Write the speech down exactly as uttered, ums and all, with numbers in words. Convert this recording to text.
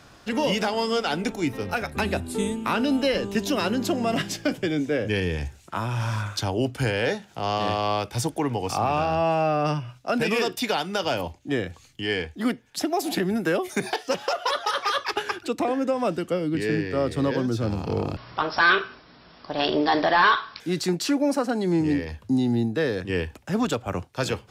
그리고 이 당황은 안 듣고 있었는데. 아, 아니, 그러니까 아는데 대충 아는 척만 하셔야 되는데. 네. 아, 자 오 패 아 네. 다섯 골을 먹었습니다. 아, 아 배너답 티가 안 나가요. 예, 예. 이거 생방송 재밌는데요? 저 다음에도 하면 안 될까요? 이거 예, 재밌다. 전화 걸면서 하는 거. 빵상 그래 인간들아. 이 지금 칠공사사 님인데 예. 해보자 바로. 가죠.